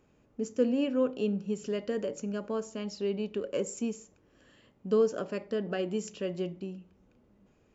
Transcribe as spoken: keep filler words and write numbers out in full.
Mister Lee wrote in his letter that Singapore stands ready to assist those affected by this tragedy